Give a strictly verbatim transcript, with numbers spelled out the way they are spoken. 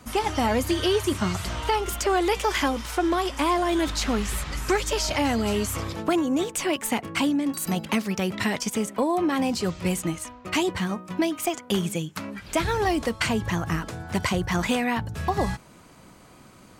Get there is the easy part, thanks to a little help from my airline of choice, British Airways. When you need to accept payments, make everyday purchases or manage your business, PayPal makes it easy. Download the PayPal app, the PayPal Here app, or